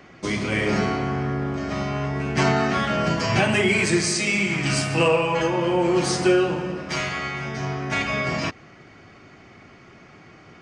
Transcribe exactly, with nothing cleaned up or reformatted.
We glide, and the easy seas flow still.